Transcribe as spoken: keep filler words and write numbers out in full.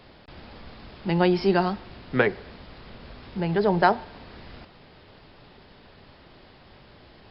明我意思㗎？明。明咗仲唔走？